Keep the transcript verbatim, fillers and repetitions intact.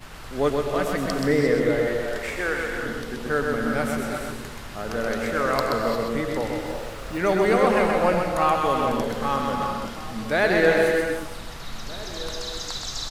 What's a blessing to me is I shared, prepared my message uh, that I share out with other people. You know, we all have one problem in common. That is